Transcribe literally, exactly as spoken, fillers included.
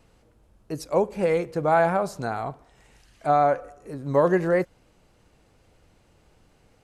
It's okay to buy a house now. Uh, mortgage rates